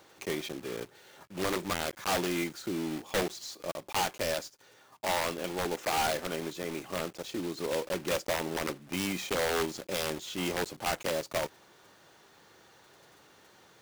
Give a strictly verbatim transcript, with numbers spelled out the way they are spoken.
education did. One of my colleagues who hosts a podcast on Enrollify, her name is Jamie Hunt. She was a, a guest on one of these shows, and she hosts a podcast called